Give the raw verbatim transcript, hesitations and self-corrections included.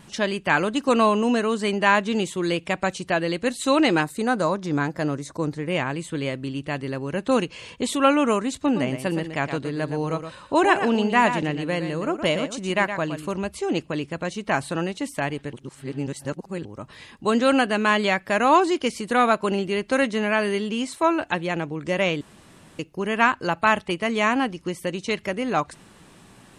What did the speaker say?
Lo dicono numerose indagini sulle capacità delle persone, ma fino ad oggi mancano riscontri reali sulle abilità dei lavoratori e sulla loro rispondenza al mercato del lavoro. Ora un'indagine a livello europeo ci dirà quali formazioni e quali capacità sono necessarie per quel lavoro. Buongiorno ad Amalia Carosi, che si trova con il direttore generale dell'ISFOL, Aviana Bulgarelli, che curerà la parte italiana di questa ricerca dell'O C S E